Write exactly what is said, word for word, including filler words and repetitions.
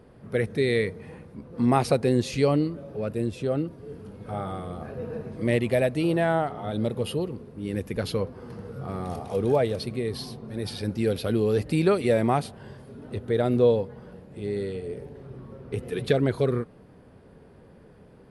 preste más atención o atención a América Latina, al Mercosur y en este caso a Uruguay. Así que es en ese sentido el saludo de estilo y además esperando eh, estrechar mejor